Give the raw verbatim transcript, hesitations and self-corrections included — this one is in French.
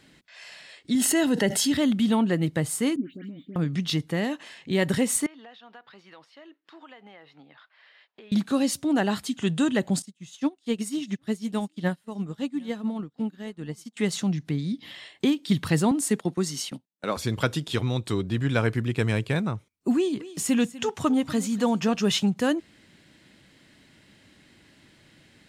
Ils servent à tirer le bilan de l'année passée, notamment budgétaire, et à dresser l'agenda présidentiel pour l'année à venir. Et ils correspondent à l'article deux de la Constitution qui exige du président qu'il informe régulièrement le Congrès de la situation du pays et qu'il présente ses propositions. Alors c'est une pratique qui remonte au début de la République américaine ? Oui, c'est le tout premier président George Washington